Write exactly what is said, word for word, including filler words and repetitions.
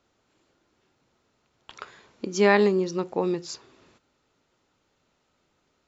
идеальный незнакомец